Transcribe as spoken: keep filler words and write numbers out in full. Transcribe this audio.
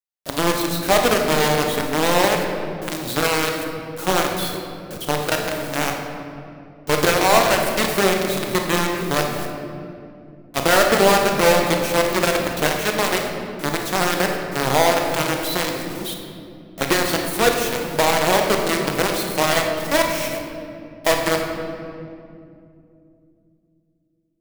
And Moses' covenant law was a well-preserved currency. Let's hope that can happen. But there are a few things you can do right now. American London Gold can show you that it protects your money in retirement or hard-earned savings against inflation by helping you diversify a portion of your